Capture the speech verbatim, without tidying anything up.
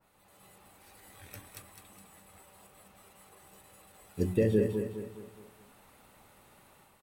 The desert